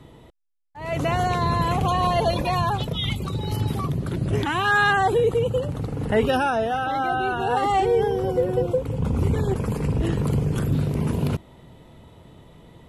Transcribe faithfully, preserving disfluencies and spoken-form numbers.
Hai Nala, hai Helga. Hai. Helga hai. Hai.